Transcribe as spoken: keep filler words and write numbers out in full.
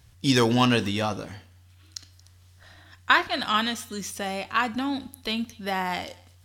either one or the other? I can honestly say I don't think that